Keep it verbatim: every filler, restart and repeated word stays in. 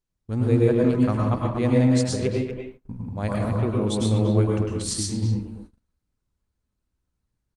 When they let me come up again next day, my uncle was nowhere to be seen.